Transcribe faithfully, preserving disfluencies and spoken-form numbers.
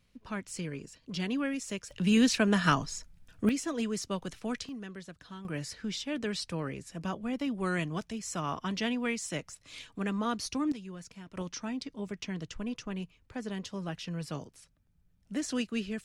Part series, January sixth, Views from the House. Recently, we spoke with fourteen members of Congress who shared their stories about where they were and what they saw on January sixth when a mob stormed the U S Capitol trying to overturn the twenty twenty presidential election results. This week, we hear